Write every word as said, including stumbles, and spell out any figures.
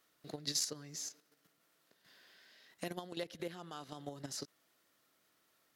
condições. Era uma mulher que derramava amor na sociedade.